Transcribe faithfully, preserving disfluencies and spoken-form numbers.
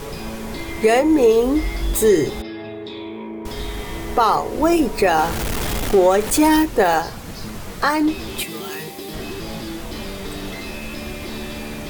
人民子保卫着国家的安全。